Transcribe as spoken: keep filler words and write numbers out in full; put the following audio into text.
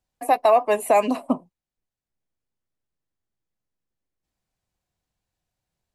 Esa estaba pensando.